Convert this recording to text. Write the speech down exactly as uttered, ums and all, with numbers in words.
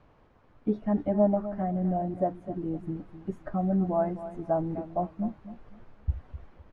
Ich kann immer noch keine neuen Sätze lesen. Ist Common Voice zusammengebrochen?